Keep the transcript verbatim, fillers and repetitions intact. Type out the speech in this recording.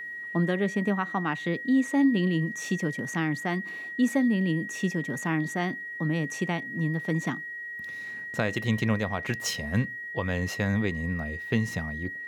我们的热线电话号码是一三零零七九九三二三一三零零七九九三二三，我们也期待您的分享。在接听听众电话之前，我们先为您来分享一